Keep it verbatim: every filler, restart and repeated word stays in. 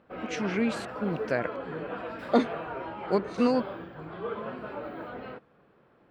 Чужий скутер. От, ну,